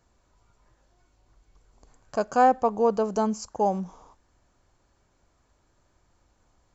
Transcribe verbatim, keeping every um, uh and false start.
какая погода в донском